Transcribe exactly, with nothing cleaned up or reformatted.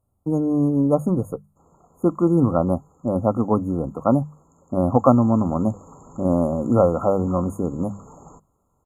非常に安いんです。シュークリームがね、ひゃくごじゅうえんとかね、えー、他のものもね、えー、いわゆる流行りのお店よりね、